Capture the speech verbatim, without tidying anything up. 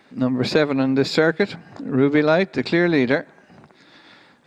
Number seven on this circuit, Ruby Light, the clear leader.